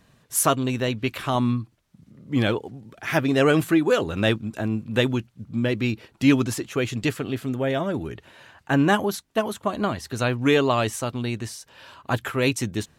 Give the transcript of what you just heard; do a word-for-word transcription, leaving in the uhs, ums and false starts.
suddenly they become, you know, having their own free will, and they and they would maybe deal with the situation differently from the way I would. And that was that was quite nice, because I realised suddenly this I'd created this